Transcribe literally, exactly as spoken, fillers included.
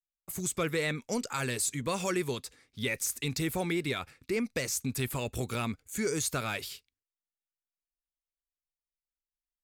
Fußball-W M und alles über Hollywood. Jetzt in T V Media, dem besten T V-Programm für Österreich.